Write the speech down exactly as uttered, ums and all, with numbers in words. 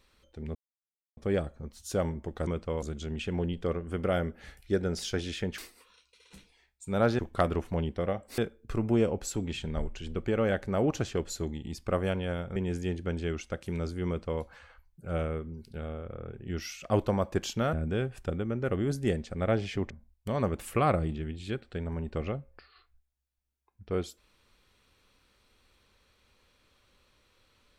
tym. No to jak? No to co ja mam pokazać, to że mi się monitor, wybrałem jeden z sześćdziesięciu. Na razie kadrów monitora. Próbuję obsługi się nauczyć. Dopiero jak nauczę się obsługi i sprawianie zdjęć będzie już takim, nazwijmy to, e, e, już automatyczne, wtedy, wtedy będę robił zdjęcia. Na razie się uczę. No nawet flara idzie, widzicie, tutaj na monitorze. To jest